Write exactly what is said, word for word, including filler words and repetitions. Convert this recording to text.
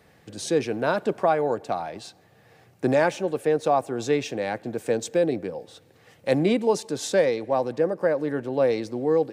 The decision not to prioritize the National Defense Authorization Act and defense spending bills. And needless to say, while the Democrat leader delays, the world